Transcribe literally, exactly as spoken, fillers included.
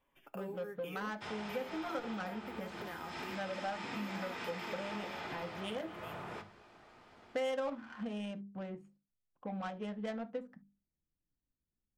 Nuestro tomate, ya tengo los mariscos ya, la verdad los compré ayer, pero eh, pues como ayer ya no pesca,